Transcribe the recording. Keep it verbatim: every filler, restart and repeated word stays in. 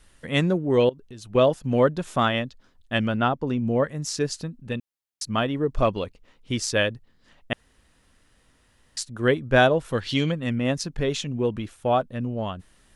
In the world is wealth more defiant and monopoly more insistent than its mighty republic, he said. And the next great battle for human emancipation will be fought and won.